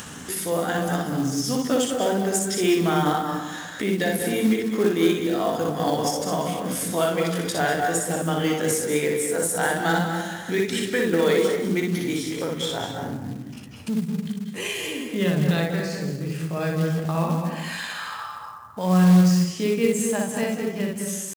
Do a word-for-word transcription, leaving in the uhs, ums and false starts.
Vor einfach ein super spannendes Thema. Bin da viel mit Kollegen auch im Austausch und freue mich total, Christa Marie, dass wir jetzt das einmal wirklich beleuchten mit Licht und Schatten. Ja, danke schön. Ich freue mich auch. Und hier geht es tatsächlich jetzt